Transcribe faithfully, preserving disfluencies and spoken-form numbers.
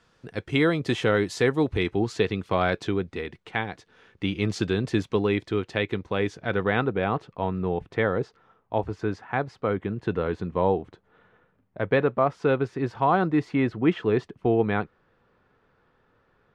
appearing to show several people setting fire to a dead cat. The incident is believed to have taken place at a roundabout on North Terrace. Officers have spoken to those involved. A better bus service is high on this year's wish list for Mount